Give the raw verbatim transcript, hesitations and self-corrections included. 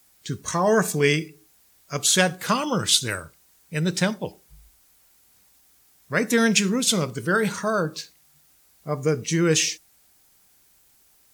to powerfully upset commerce there in the temple. Right there in Jerusalem, at the very heart of the Jewish